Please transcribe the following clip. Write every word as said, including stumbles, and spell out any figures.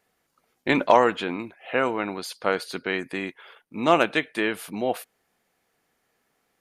In origin, heroin was supposed to be the non-addictive morphine.